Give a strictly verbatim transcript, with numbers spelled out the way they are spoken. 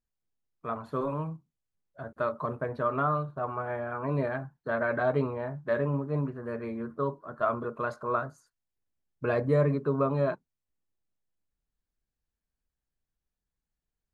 langsung atau konvensional sama yang ini ya, cara daring ya. Daring mungkin bisa dari YouTube atau ambil kelas-kelas belajar gitu Bang ya.